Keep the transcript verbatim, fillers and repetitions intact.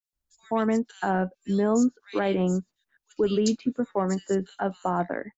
performance of Milne's writings would lead to performances of Bother.